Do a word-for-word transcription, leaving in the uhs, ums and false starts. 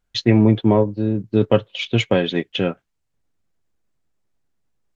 Isto é muito mal de- da parte dos teus pais, digo já.